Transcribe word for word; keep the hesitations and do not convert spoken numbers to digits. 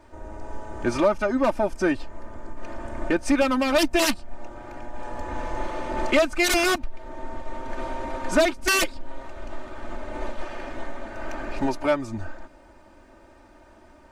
Jetzt läuft er über fünfzig. Jetzt zieht er nochmal richtig. Jetzt geht er ab. sechzig. Ich muss bremsen.